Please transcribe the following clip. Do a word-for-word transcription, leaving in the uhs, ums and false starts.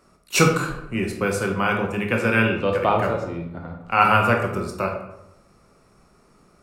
Chuck, y después el man como tiene que hacer el... Dos pausas y... Ajá. Ajá, exacto, entonces está...